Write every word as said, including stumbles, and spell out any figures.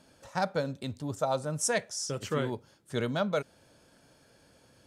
happened in two thousand six. That's if right. You, if you remember.